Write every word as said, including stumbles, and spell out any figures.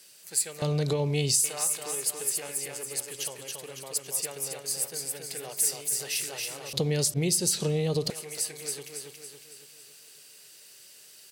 profesjonalnego miejsca, które jest specjalnie zabezpieczone, które ma specjalny system wentylacji, zasilania. Natomiast miejsce schronienia to takie miejsce,